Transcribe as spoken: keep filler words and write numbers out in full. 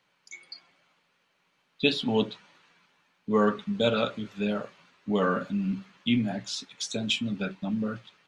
This would work better if there were an Emacs extension that numbered